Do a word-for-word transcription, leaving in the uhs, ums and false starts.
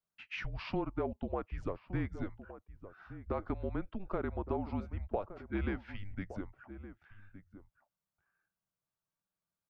și ușor de automatizat. De exemplu, dacă în momentul în care mă dau jos din pat, elev fiind, de exemplu,